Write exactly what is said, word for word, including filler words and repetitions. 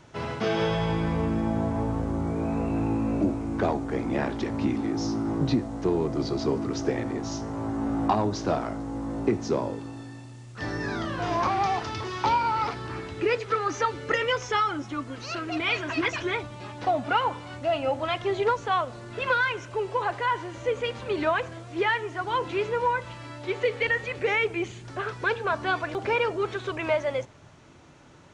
O calcanhar de Aquiles de todos os outros tênis. All Star, it's all. Grande promoção Prêmio-Sauros de iogurte sobremesas Nestlé. Comprou? Ganhou bonequinhos dinossauros. E mais, concorra a casas de seiscentos milhões, viagens ao Walt Disney World e centenas de babies. Mande uma tampa de qualquer iogurte ou sobremesa Nestlé.